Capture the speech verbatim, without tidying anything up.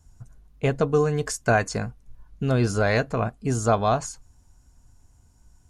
Это было некстати, но из-за этого, из-за вас...